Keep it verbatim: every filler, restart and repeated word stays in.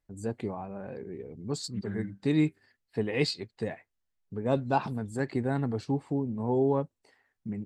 زكي وعلى، بص انت مم. جبت لي في العشق بتاعي. بجد احمد زكي ده انا بشوفه ان هو من